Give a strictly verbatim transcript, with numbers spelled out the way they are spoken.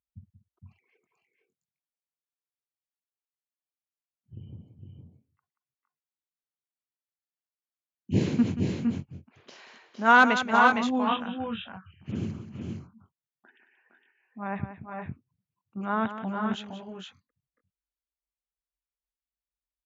Non, mais je prends, mais je prends rouge. Ouais, ouais. Non, je prends rouge, je prends rouge.